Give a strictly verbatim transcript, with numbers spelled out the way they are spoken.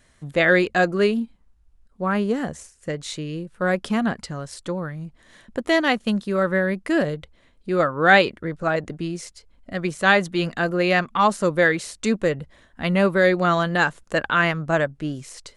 Very ugly? Why, yes, said she, for I cannot tell a story. But then I think you are very good. You are right, replied the beast. And besides being ugly, I am also very stupid. I know very well enough that I am but a beast.